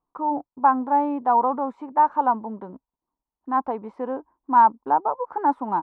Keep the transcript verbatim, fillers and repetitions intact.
खौ बांद्राय दावराव दावसि दाखालाम बुंदों, नाथाय बिसोरो माब्लाबाबो खोनासङा।